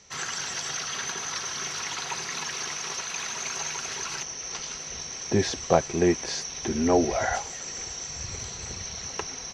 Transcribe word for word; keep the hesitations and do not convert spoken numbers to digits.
This path leads to nowhere.